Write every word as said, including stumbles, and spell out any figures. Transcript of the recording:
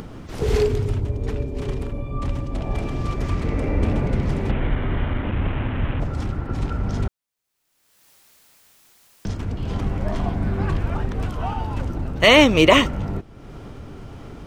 Eh, mirad.